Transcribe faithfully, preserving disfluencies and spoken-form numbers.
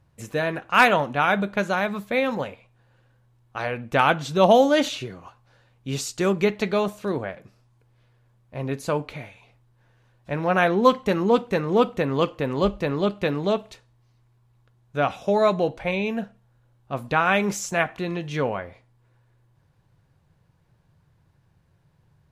then I don't die because I have a family. I dodged the whole issue. You still get to go through it. And it's okay. And when I looked and looked and looked and looked and looked and looked and looked, the horrible pain of dying snapped into joy.